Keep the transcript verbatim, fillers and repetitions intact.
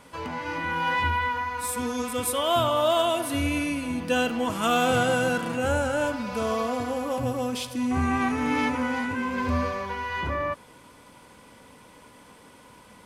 سوز و سازی در محرم داشتی،